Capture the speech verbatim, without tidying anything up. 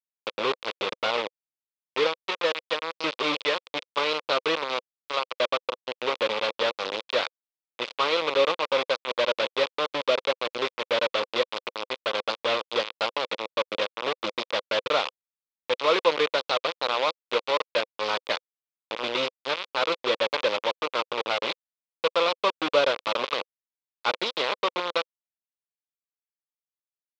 Lalu menyertai. Dilansir dari channel News Asia, Ismail Sabri mengaku telah mendapat persetujuan dari Raja Malaysia. Ismail mendorong otoritas negara bagian membubarkan Majelis Negara Bagian Otonomi pada tanggal yang sama dengan pemilihan umum di tingkat federal, kecuali pemerintah Sabah, Sarawak, Johor, dan Melaka. Pemilihan harus diadakan dalam waktu enam puluh hari setelah pembubaran parlemen. Artinya,